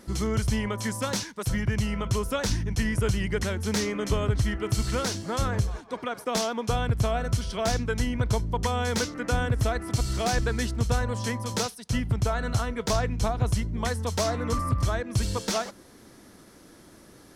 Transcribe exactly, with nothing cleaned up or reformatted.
Du würdest niemals gesagt, was wir dir niemand bloß sein. In dieser Liga teilzunehmen war dein Spielplatz zu klein. Nein, doch bleibst daheim, um deine Zeilen zu schreiben. Denn niemand kommt vorbei, um mit dir deine Zeit zu vertreiben. Denn nicht nur dein Ruf stinkt, so dass sich tief in deinen Eingeweiden Parasiten meist verweilen, uns zu treiben, sich verbreiten.